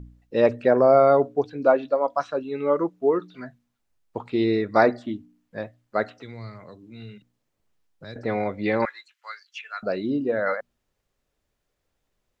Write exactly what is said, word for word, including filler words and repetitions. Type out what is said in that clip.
é aquela oportunidade de dar uma passadinha no aeroporto, né? Porque vai que, né? Vai que tem uma, algum, né? Tem um avião ali que pode tirar da ilha.